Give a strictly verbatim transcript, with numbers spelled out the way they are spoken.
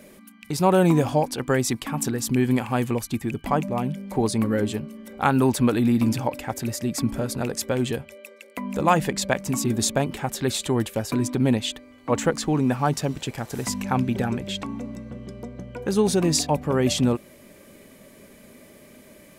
It's not only the hot abrasive catalyst moving at high velocity through the pipeline causing erosion, and ultimately leading to hot catalyst leaks and personnel exposure. The life expectancy of the spent catalyst storage vessel is diminished, while trucks hauling the high temperature catalyst can be damaged. There's also this operational